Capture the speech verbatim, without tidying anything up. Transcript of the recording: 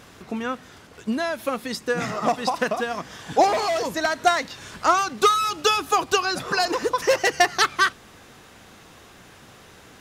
Combien? neuf infesteurs, infestateurs. Oh, oh c'est l'attaque. Un, deux, deux forteresses planétaires.